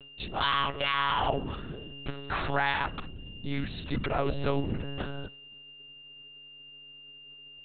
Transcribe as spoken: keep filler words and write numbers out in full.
Oh no! Crap! You stupid ozone!